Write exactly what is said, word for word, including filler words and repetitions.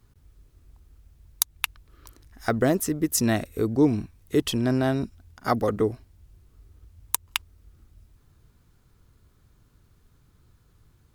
Aberanteɛ bi tena aguam retu ne nan abɔ do.